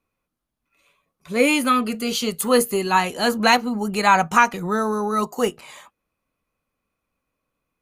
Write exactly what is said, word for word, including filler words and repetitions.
Please don't get this shit twisted. Like, us black people get out of pocket real, real, real quick.